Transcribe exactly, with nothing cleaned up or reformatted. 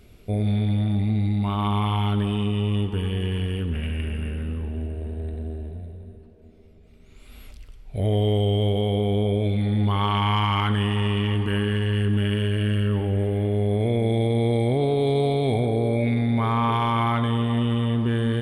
Om Mani Padme Hum. Om Mani Padme Hum. Om Mani